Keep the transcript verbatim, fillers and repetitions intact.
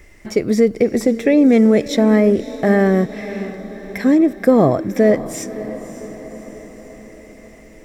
It was a it was a dream in which I uh, kind of got that